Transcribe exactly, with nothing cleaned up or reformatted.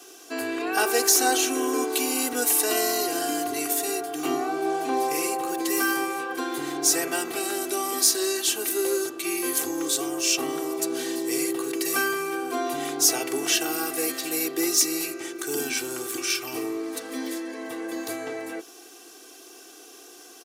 avec sa joue qui me fait un effet doux. Écoutez, c'est ma main dans ses cheveux qui vous enchante. Écoutez, sa bouche avec les baisers que je vous chante.